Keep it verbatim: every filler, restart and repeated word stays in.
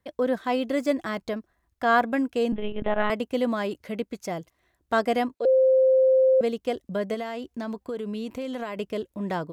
ഒരു hydrogen atom carbon കേന്ദ്രീകൃത റാഡിക്കലുമായി ഘടിപ്പിച്ചാൽ പകരം ഒരു പിൻവലിക്കൽ ബദലായി നമുക്ക് ഒരു മീഥൈൽ റാഡിക്കൽ ഉണ്ടാകും.